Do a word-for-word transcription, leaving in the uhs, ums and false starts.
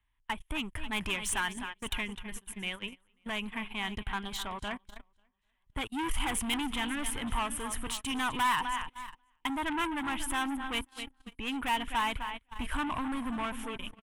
"I think, my dear son," returned Missus Maylie, laying her hand upon his shoulder, "that youth has many generous impulses which do not last, and that among them are some which, being gratified, become only the more fleeting.